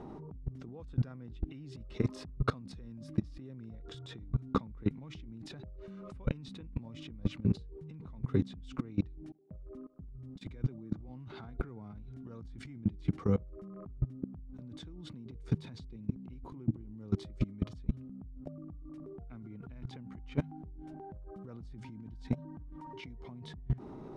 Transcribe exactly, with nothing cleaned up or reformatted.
The water damage easy kit contains the C M E X two concrete moisture meter for instant moisture measurements in concrete and screed, together with one HygroEye relative humidity probe, and the tools needed for testing equilibrium relative humidity, ambient air temperature, relative humidity, dew point,